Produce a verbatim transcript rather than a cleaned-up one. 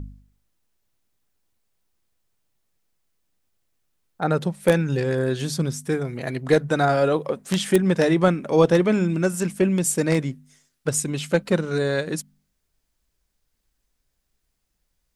انا توب فان لجيسون ستيثم، يعني بجد انا لو مفيش فيلم تقريبا، هو تقريبا اللي منزل فيلم السنه دي بس مش فاكر آه، اسمه.